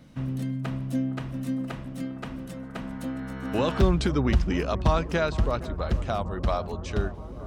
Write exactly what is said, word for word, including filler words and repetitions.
Welcome to The Weekly, a podcast brought to you by Calvary Bible Church.